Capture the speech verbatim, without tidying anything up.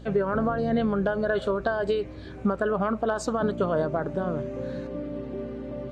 ਵਿਆਹਣ ਵਾਲਿਆਂ ਨੇ ਮੁੰਡਾ ਮੇਰਾ ਛੋਟਾ ਅਜੇ ਮਤਲਬ ਹੁਣ ਪਲੱਸ वन च होया पढ़दा वा।